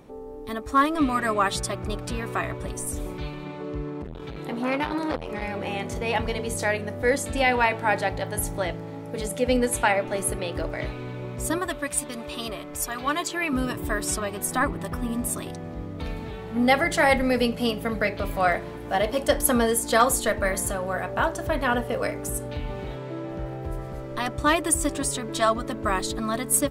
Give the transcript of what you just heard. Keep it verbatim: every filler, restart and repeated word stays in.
and applying a mortar wash technique to your fireplace. I'm here now in the living room, and today I'm going to be starting the first D I Y project of this flip, which is giving this fireplace a makeover. Some of the bricks have been painted, so I wanted to remove it first so I could start with a clean slate. Never tried removing paint from brick before, but I picked up some of this gel stripper, so we're about to find out if it works. I applied the Citrus Strip gel with a brush and let it sit